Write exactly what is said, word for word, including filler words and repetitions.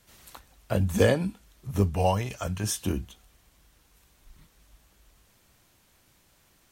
And then the boy understood.